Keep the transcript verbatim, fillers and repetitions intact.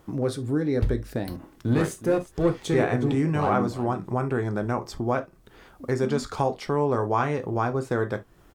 was really a big thing. Lista poche. Yeah, and do you know, I was one, wondering in the notes, what, is it just cultural, or why why was there a de-